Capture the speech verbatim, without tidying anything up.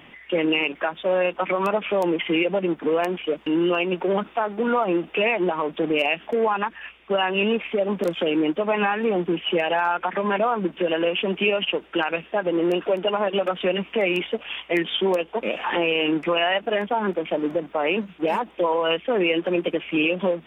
que en el caso de Carlos Romero fue homicidio por imprudencia. No hay ningún obstáculo en que las autoridades cubanas puedan iniciar un procedimiento penal y enjuiciar a Carlos Romero en virtud de la ley ochenta y ocho. Claro está, teniendo en cuenta las declaraciones que hizo el sueco en rueda de prensa antes de salir del país. Ya, todo eso, evidentemente que si ellos